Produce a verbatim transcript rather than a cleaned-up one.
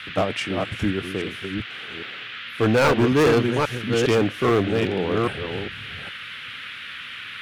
about you through your faith. For now we live, we stand firm in the Lord.